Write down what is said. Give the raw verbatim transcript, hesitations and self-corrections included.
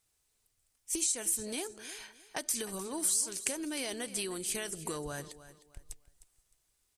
Ticcert-nni ad telhu i ufṣel kan ma yerna-d yiwen kra deg wawal.